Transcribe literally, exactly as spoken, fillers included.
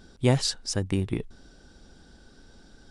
"Yes," said the idiot.